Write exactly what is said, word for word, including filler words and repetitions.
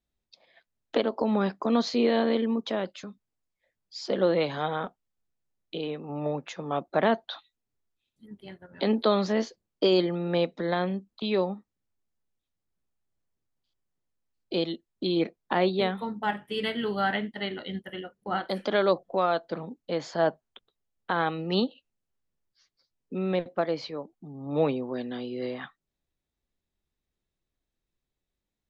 Pero como es conocida del muchacho, se lo deja eh, mucho más barato. Entiendo, mi amor. Entonces, él me planteó el ir El allá compartir el lugar entre, lo- entre los cuatro. entre los cuatro, exacto. A mí me pareció muy buena idea.